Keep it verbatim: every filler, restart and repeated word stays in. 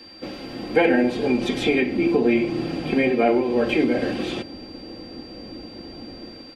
veterans and succeeded equally to made by World War Two veterans.